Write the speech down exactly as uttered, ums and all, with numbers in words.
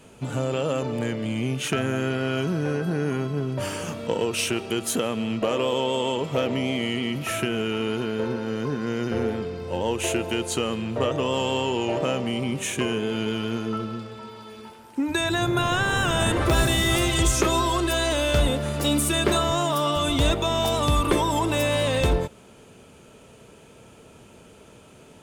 هرم نمیشه عاشقتم برا همیشه عاشقتم برا همیشه دل من پریشونه این صدای بارونه